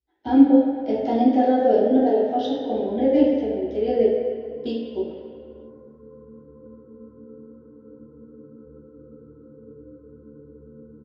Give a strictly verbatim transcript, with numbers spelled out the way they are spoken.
Ambos están enterrados en una de las fosas comunes del cementerio de Pittsburgh.